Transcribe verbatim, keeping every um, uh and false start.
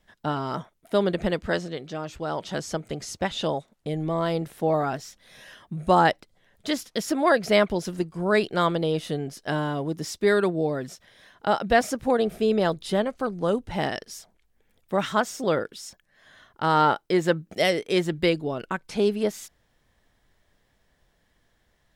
Uh, Film Independent President Josh Welch has something special in mind for us. But just some more examples of the great nominations uh, with the Spirit Awards. Uh, Best Supporting Female, Jennifer Lopez for Hustlers uh, is a is a big one. Octavia